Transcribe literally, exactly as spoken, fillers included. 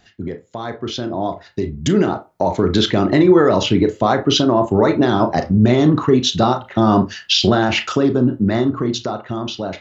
You get five percent off. They do not offer a discount anywhere else, so you get five percent off right now at mancrates.com slash Klavan, mancrates.com slash